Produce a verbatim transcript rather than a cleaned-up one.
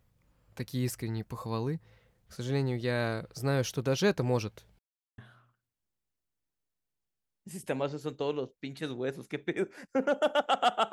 такие искренние похвалы. К сожалению, я знаю, что даже это может. Sistemazo son todos los pinches huesos, qué pedo.